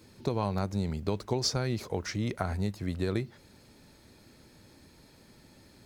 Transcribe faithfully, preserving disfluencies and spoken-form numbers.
Putoval nad nimi, dotkol sa ich očí a hneď videli,